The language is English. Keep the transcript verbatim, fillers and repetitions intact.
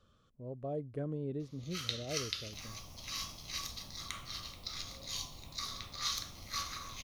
Well, by gummy, it isn't his head either, so